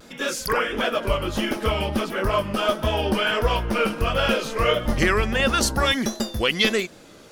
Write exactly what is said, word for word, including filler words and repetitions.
This spring we're the plumbers you call, cause we're on the ball, we're Rockland Plumbers Group. Here and there this spring, when you need